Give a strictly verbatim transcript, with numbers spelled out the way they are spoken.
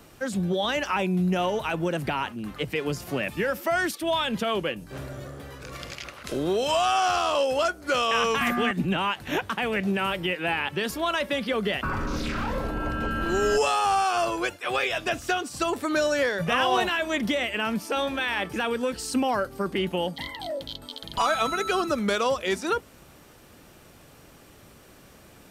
There's one I know I would have gotten if it was flipped. Your first one, Tobin. Whoa, what the? I would not, I would not get that. This one I think you'll get. Whoa, wait, wait that sounds so familiar. That oh. one I would get, and I'm so mad because I would look smart for people. I, I'm gonna go in the middle. Is it a